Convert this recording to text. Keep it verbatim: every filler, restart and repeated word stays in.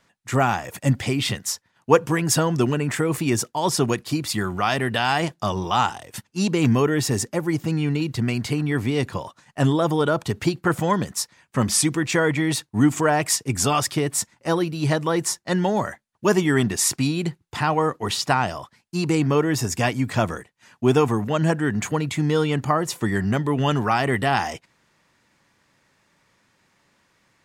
drive, and patience. What brings home the winning trophy is also what keeps your ride or die alive. eBay Motors has everything you need to maintain your vehicle and level it up to peak performance, from superchargers, roof racks, exhaust kits, L E D headlights, and more. Whether you're into speed, power, or style, eBay Motors has got you covered. With over one hundred twenty-two million parts for your number one ride or die.